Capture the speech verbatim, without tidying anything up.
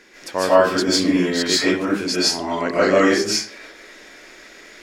It's hard, it's hard for this media to stay for this long. Like, like, like it's,